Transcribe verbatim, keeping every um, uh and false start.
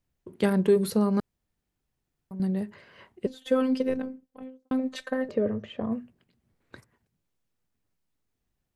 Yani duygusal anlamları e, tutuyorum ki dedim. O yüzden çıkartıyorum şu an.